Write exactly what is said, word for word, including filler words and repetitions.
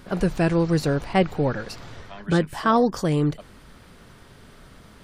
of the Federal Reserve headquarters. But Powell claimed